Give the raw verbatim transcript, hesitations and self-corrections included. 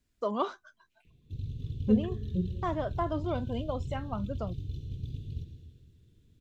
懂了，肯定大家大多数人肯定都向往这种